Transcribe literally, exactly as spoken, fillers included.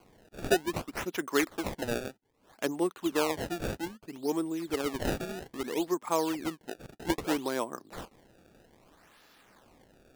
said this with such a grateful smile, and looked with all so sweet and womanly that I was seized with an overpowering impulse to put her in my arms.